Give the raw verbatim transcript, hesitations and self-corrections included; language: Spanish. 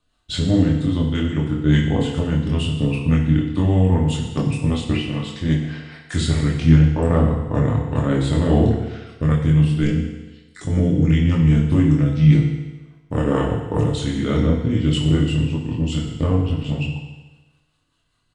Ese momento es donde lo que te digo, básicamente nos sentamos con el director o nos sentamos con las personas que, que se requieren para, para, para esa labor, para que nos den como un lineamiento y una guía para, para seguir adelante, y ya sobre eso nosotros nos sentamos, empezamos a